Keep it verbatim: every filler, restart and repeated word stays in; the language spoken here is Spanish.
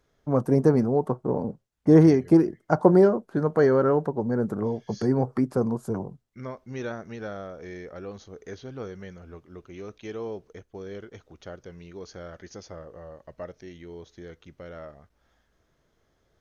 como treinta minutos. Pero... ¿Quieres Ok, ir- ok. quieres- ¿Has comido? Si no, para llevar algo para comer entre los... O pedimos pizza, no sé. o- No, mira, mira, eh, Alonso, eso es lo de menos. Lo, lo que yo quiero es poder escucharte, amigo. O sea, risas a- a- aparte, yo estoy aquí para,